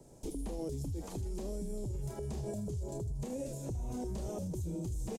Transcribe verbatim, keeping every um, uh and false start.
with forty-six years on you. It's hard not to see.